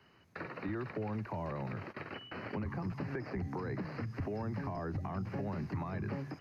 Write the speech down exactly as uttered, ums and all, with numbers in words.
Dear foreign car owner, when it comes to fixing brakes, foreign cars aren't foreign to Midas.